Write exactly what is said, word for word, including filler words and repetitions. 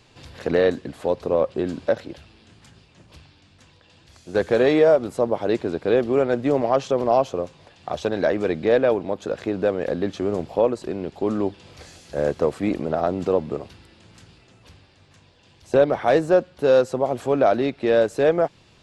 خلال الفتره الاخيره. زكريا بنصبح عليك يا زكريا، بيقول انا اديهم عشرة من عشرة عشان اللعيبه رجاله، والماتش الاخير ده ما يقللش منهم خالص، ان كله آه توفيق من عند ربنا. سامح عزت، صباح الفل عليك يا سامح.